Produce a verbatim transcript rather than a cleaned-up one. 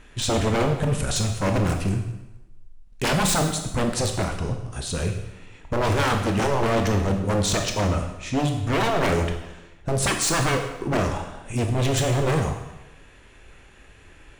Sovereign Confessor, Father Matthew. Ever since the Princess Battle, I say, when I heard that your idol had won such honour, she is broad and sits ever, well, even as you say her now.